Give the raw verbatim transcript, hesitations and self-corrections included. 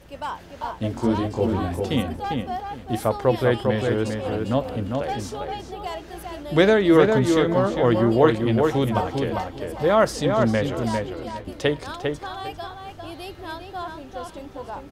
including COVID nineteen, if appropriate measures are not in place. Whether you are a consumer or you work in a food market, they are simple measures. Take, take.